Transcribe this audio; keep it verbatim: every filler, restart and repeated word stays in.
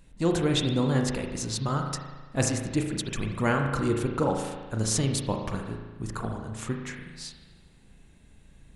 The alteration in the landscape is as marked as is the difference between ground cleared for golf and the same spot planted with corn and fruit trees.